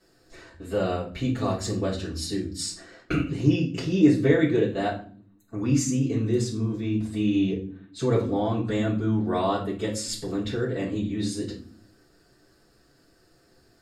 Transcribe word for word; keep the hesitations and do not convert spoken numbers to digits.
the peacocks in Western suits. he he is very good at that. We see in this movie the sort of long bamboo rod that gets splintered, and he uses it to